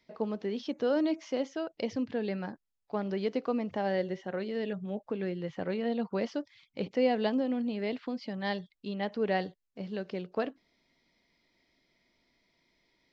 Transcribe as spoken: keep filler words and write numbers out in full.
Como te dije, todo en exceso es un problema. Cuando yo te comentaba del desarrollo de los músculos y el desarrollo de los huesos, estoy hablando en un nivel funcional y natural. Es lo que el cuerpo